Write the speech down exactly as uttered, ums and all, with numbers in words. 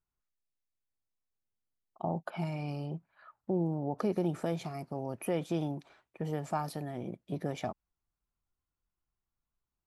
OK，嗯，我可以跟你分享一个我最近就是发生的一个小。